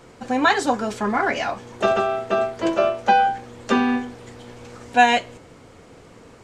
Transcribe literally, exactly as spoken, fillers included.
We might as well go for Mario. But